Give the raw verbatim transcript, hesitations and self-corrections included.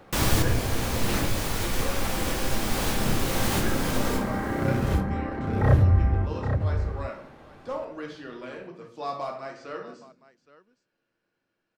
Don't risk your land with the fly-by-night service.